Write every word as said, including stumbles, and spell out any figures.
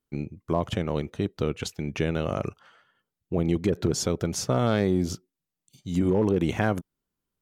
in blockchain or in crypto, just in general, when you get to a certain size, you already have